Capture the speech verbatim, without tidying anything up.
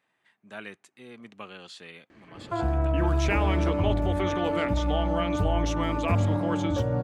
מתברר שממש... You were challenged with multiple physical events, long runs, long swims, obstacle courses.